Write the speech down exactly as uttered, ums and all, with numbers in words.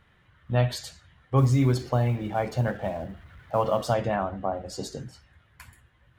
Next, Bugsy was playing the high tenor pan, held upside down by an assistant.